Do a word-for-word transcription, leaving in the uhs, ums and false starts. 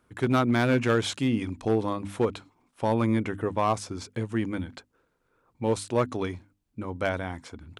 We could not manage our ski and pulled on foot, falling into crevasses every minute. Most luckily, no bad accident.